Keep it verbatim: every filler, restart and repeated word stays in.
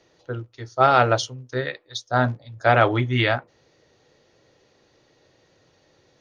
Pel que fa a l'assumpte, estan, encara avui dia